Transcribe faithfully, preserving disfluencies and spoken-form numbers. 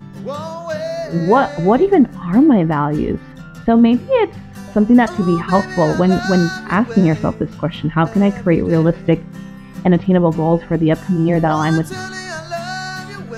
what what even are my values? So maybe it's something that could be helpful when, when asking yourself this question. How can I create realistic and attainable goals for the upcoming year that align with